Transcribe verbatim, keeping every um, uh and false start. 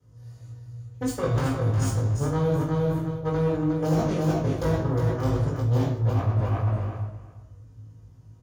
It's the difference. When I, when I, when I, when I, when I, when I, when I, when I,